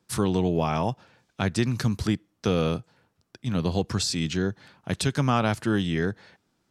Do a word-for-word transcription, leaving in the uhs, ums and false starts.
for a little while. I didn't complete the, you know, the whole procedure. I took him out after a year.